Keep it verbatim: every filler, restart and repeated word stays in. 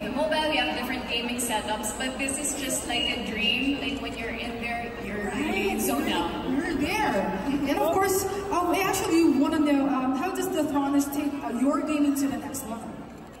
In mobile, we have different gaming setups, but this is just like a dream. Like when you're in there, you're right. so down. You're there. And of course, um, I actually want to know, um, how does the Throners take uh, your gaming to the next level?